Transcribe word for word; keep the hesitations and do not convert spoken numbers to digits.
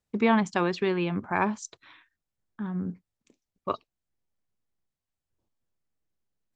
to be honest, I was really impressed. Um, but